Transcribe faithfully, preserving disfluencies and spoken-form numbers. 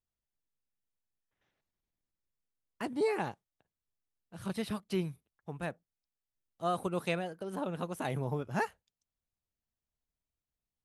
อันเนี้ยเขาจะช็อกจริงผมแบบเออคุณโอเคไหมก็ทำเขาก็ใส่หัวผมแบบฮะ